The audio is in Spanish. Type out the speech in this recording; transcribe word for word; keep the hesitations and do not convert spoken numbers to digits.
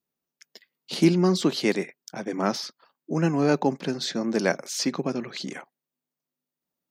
Hillman sugiere, además, una nueva comprensión de la psicopatología.